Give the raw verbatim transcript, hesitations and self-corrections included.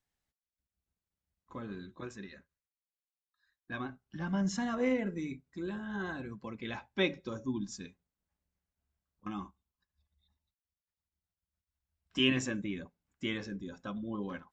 ¿Cuál, cuál sería? La, ma- la manzana verde, claro, porque el aspecto es dulce, ¿o no? Tiene sentido, tiene sentido, está muy bueno.